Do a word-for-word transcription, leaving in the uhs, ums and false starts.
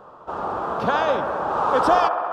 Kane, it's out!